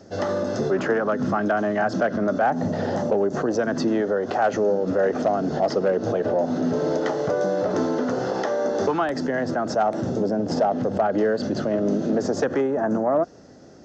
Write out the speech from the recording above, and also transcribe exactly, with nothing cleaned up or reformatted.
We treat it like a fine dining aspect in the back, but we present it to you very casual, very fun, also very playful. Well, my experience down south was in the South for five years between Mississippi and New Orleans.